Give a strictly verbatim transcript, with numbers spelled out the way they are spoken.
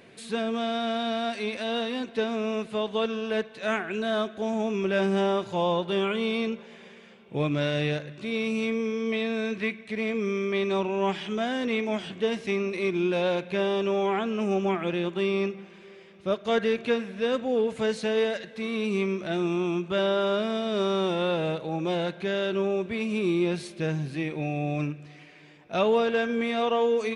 السماء آية فظلت أعناقهم لها خاضعين وما يأتيهم من ذكر من الرحمن محدث إلا كانوا عنه معرضين فقد كذبوا فسيأتيهم أنباء ما كانوا به يستهزئون أولم يروا